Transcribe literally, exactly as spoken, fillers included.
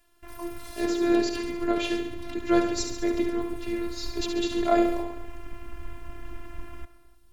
as well as keeping production to drive the synthetic raw materials, especially iron ore.